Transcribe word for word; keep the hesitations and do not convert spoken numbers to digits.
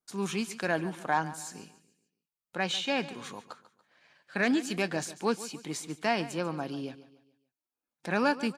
служить королю Франции. Прощай, дружок. Храни тебя Господь и Пресвятая Дева Мария. Крылатый